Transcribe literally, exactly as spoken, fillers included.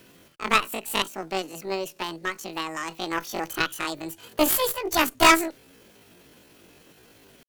I bet successful business moves spend much of their life in offshore tax havens. The system just doesn't